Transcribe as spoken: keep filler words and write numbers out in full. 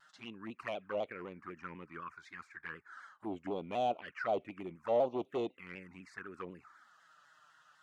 sixteen recap bracket. I ran into a gentleman at the office yesterday who was doing that. I tried to get involved with it, and he said it was only